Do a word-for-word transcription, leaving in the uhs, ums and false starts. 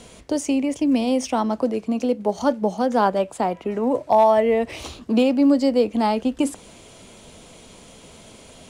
तो सीरियसली मैं इस ड्रामा को देखने के लिए बहुत बहुत ज़्यादा एक्साइटेड हूँ और ये भी मुझे देखना है कि किस